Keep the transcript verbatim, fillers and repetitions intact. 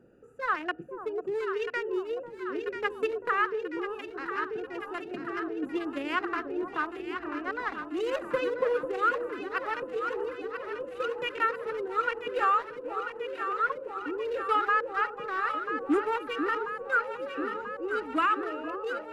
Só, ela precisa ser incluída ali. Ela tá sentada ali. A professora tem que dar a mãozinha dela, bater em palma dela. Isso é inclusão. Agora tem integração, não. É pior. É pior. Não isolado lá atrás. Não vou aceitar isso, não. Igual.